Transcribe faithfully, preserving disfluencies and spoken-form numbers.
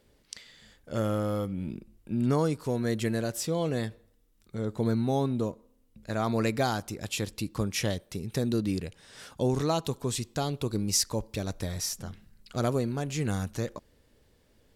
Uh, noi come generazione, uh, come mondo, eravamo legati a certi concetti. Intendo dire, ho urlato così tanto che mi scoppia la testa. Ora voi immaginate